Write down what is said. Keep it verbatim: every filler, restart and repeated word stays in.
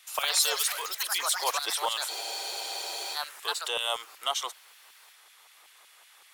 Fire service put has been squashed this one, but um, National